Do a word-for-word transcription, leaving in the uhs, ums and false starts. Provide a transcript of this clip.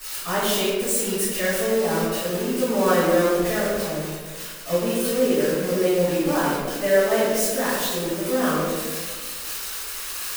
I shake the seeds carefully out and leave them lying around the parent plant. A week later, when they will be ripe, they are lightly scratched into the ground.